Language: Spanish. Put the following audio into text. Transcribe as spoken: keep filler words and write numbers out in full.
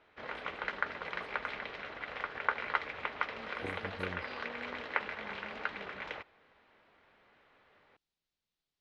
Entonces,